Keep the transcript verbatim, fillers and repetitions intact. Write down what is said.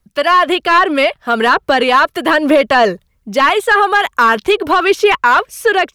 उत्तराधिकारमे हमरा पर्याप्त धन भेटल जाहिसँ हमर आर्थिक भविष्य आब सुरक्षित अछि।